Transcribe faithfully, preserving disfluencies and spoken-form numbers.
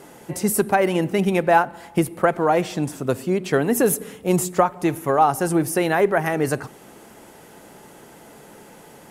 anticipating and thinking about his preparations for the future. And this is instructive for us. As we've seen, Abraham is a